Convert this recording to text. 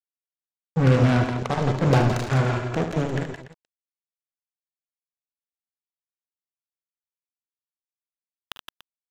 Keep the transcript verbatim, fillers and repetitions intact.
người nào có một cái bàn thờ tốt hơn được.